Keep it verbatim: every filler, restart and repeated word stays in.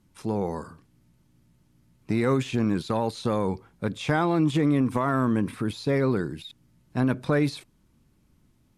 floor. The ocean is also a challenging environment for sailors and a place